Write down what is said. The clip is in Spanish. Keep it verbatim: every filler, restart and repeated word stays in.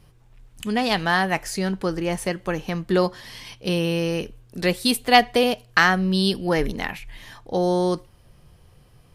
Una llamada de acción podría ser, por ejemplo, eh, regístrate a mi webinar o